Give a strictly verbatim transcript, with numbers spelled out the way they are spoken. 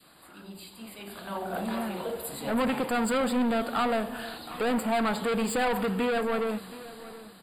initiatief heeft genomen om dat weer op te zetten. En moet ik het dan zo zien dat alle Bentheimmers door diezelfde beer worden